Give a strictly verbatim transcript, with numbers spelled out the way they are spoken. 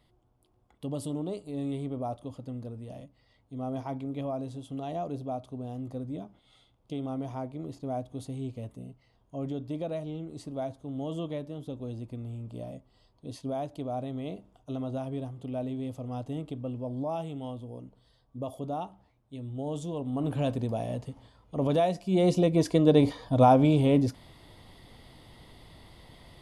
तो बस उन्होंने यहीं पे बात को ख़त्म कर दिया है। इमाम हाकिम के हवाले से सुनाया और इस बात को बयान कर दिया कि इमाम हाकिम इस रिवायत को सही कहते हैं, और जो दिगर अहले इल्म इस रिवायत को मौजू कहते हैं उसका कोई ज़िक्र नहीं किया है। तो इस रिवायत के बारे में अल्लामा ज़ाहबी रहमतुल्लाह अलैहि फरमाते हैं कि बल वल्लाहि मौज़ून, बखुदा ये मौजू और मनगढ़ंत रिवायत है। और वजह इसकी है इसलिए कि इसके अंदर एक रावी है जिस